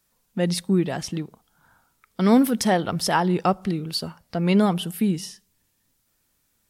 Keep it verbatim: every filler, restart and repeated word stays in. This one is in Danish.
hvad de skulle i deres liv. Og nogen fortalte om særlige oplevelser, der mindede om Sofies.